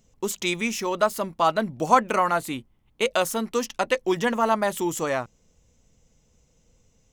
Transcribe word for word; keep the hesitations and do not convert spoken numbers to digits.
ਉਸ TV. Show ਦਾ ਸੰਪਾਦਨ ਬਹੁਤ ਡਰਾਉਣਾ ਸੀ। ਇਹ ਅਸੰਤੁਸ਼ਟ ਅਤੇ ਉਲਝਣ ਵਾਲਾ ਮਹਿਸੂਸ ਹੋਇਆ।